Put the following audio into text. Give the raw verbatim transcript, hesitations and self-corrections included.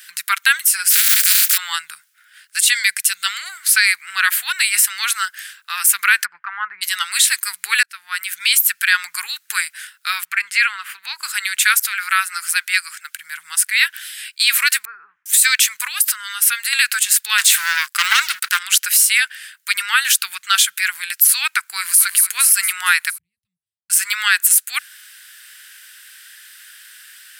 в департаменте команду. Зачем бегать одному в свои марафоны, если можно э, собрать такую команду единомышленников? Более того, они вместе, прямо группой, э, в брендированных футболках, они участвовали в разных забегах, например, в Москве. И вроде бы все очень просто, но на самом деле это очень сплачивало команду, потому что все понимали, что вот наше первое лицо такой высокий пост занимает, занимается спортом.